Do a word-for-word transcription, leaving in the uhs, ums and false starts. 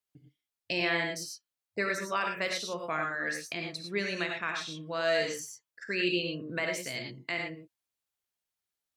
and there was a lot of vegetable farmers, and really my passion was creating medicine. And